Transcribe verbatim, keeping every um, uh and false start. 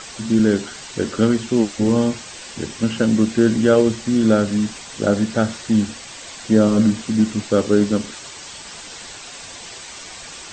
Puis les, les grands restaurants, les grandes chaînes d'hôtels, il y a aussi la vie, la vie passive qui est en dessous de tout ça, par exemple.